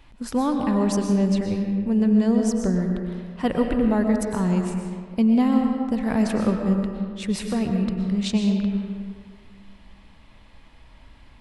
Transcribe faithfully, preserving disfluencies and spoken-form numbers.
Those long hours of misery, when the mills burned, had opened Margaret's eyes, and now that her eyes were opened, she was frightened and ashamed.